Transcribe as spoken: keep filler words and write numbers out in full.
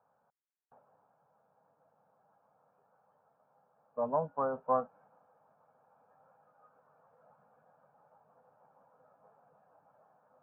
سلام فایرفاکس.